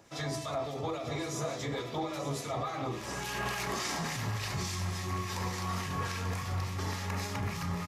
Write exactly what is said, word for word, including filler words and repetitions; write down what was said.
Para louvor à mesa, diretora dos trabalhos.